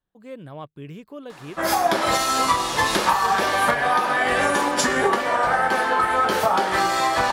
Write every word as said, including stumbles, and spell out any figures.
ᱜᱮ ᱱᱟᱣᱟ ᱯᱤᱲᱦᱤ ᱠᱚ ᱞᱟᱹᱜᱤᱫ